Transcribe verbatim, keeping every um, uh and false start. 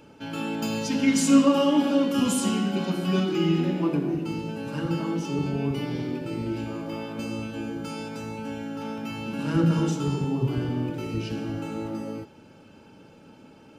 C'est qu'il sera impossible de fleurir les mois de mai, printemps seront loin déjà. Printemps seront loin déjà.